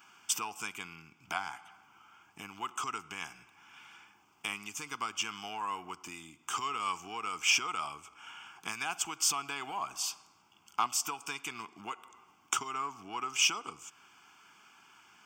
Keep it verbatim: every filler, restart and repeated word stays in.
still thinking back and what could have been. And you think about Jim Mora with the could have, would have, should have, and that's what Sunday was. I'm still thinking what could have, would have, should have.